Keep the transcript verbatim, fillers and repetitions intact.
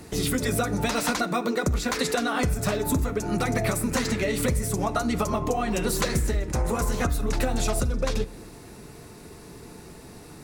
Ich würde dir sagen, wer das hat, dann Babben gehabt, beschäftigt deine Einzelteile zu verbinden, dank der Kassentechnik. Ey, ich flex dich so Hand an die Wand, mal Bäune, das Flextape. Du hast dich absolut keine Chance in dem Battle.